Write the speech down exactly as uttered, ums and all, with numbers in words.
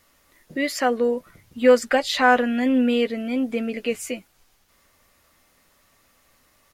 Үй салуу — Йозгат шаарынын мэринин демилгеси.